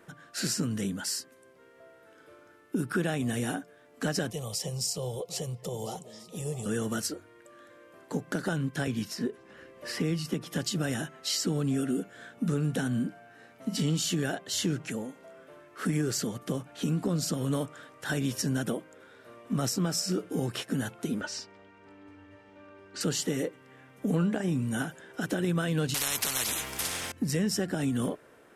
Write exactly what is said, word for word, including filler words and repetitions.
進んでいます。ウクライナやガザでの戦争戦闘は言うに及ばず、国家間対立、政治的立場や思想による分断、人種や宗教、富裕層と貧困層の対立など、ますます大きくなっています。そしてオンラインが当たり前の時代となり、全世界の